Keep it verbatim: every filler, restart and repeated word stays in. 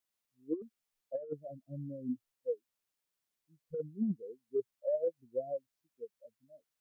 Ruth of an unknown face, he commingled with all the wild secrets of the night.